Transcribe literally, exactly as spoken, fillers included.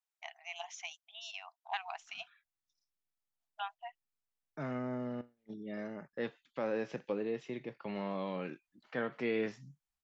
del aceitillo, algo así. Entonces, Ah, ya. Eh, pa- se podría decir que es como, creo que es